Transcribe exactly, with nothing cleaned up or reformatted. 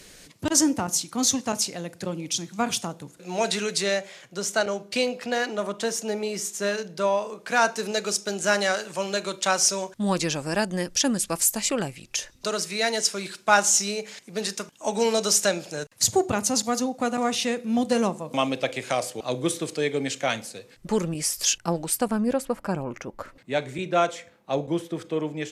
prezentacji, konsultacji elektronicznych, warsztatów. Młodzi ludzie dostaną piękne, nowoczesne miejsce do kreatywnego spędzania wolnego czasu. Młodzieżowy radny Przemysław Stasiulewicz. Do rozwijania swoich pasji i będzie to ogólnodostępne. Współpraca z władzą układała się modelowo. Mamy takie hasło: Augustów to jego mieszkańcy. Burmistrz Augustowa Mirosław Karolczuk. Jak widać, Augustów to również